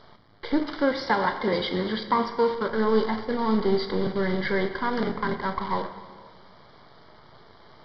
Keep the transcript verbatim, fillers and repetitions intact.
Kupffer cell activation is responsible for early ethanol-induced liver injury common in chronic alcoholics.